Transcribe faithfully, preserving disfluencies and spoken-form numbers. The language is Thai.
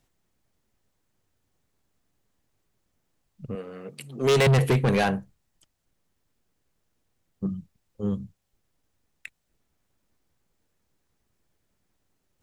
อืมมีใน Netflix เหมือนกันอืมอืม